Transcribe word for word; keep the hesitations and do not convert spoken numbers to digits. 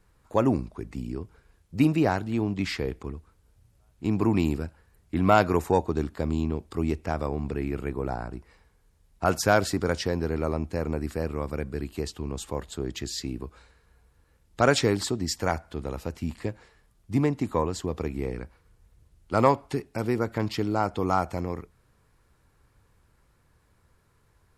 qualunque dio, di inviargli un discepolo. Imbruniva, il magro fuoco del camino proiettava ombre irregolari. Alzarsi per accendere la lanterna di ferro avrebbe richiesto uno sforzo eccessivo. Paracelso, distratto dalla fatica, dimenticò la sua preghiera. La notte aveva cancellato l'Atanor